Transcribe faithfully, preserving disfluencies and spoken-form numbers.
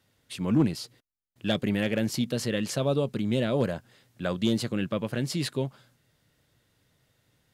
próximo lunes. La primera gran cita será el sábado a primera hora, la audiencia con el Papa Francisco,